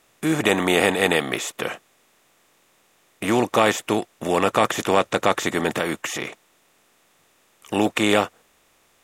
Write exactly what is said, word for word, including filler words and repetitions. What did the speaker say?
Yhden miehen enemmistö. Julkaistu vuonna kaksituhattakaksikymmentäyksi. Lukija